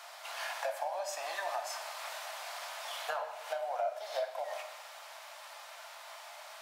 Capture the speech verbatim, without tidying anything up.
Det får vi se, Jonas. Ja. När våra tio kommer.